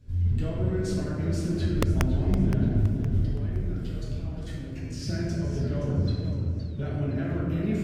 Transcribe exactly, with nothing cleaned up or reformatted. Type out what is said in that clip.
Governments are instituted among them, providing the just powers from the consent of the governed, that whenever any